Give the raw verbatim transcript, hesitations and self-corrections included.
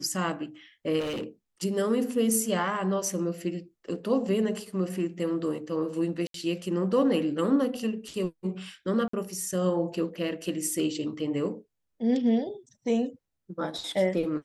sabe? É, de não influenciar, nossa, o meu filho, eu tô vendo aqui que o meu filho tem um dom, então eu vou investir aqui no dom nele, não naquilo que eu, não na profissão que eu quero que ele seja, entendeu? Uhum, sim. Eu acho que É, tem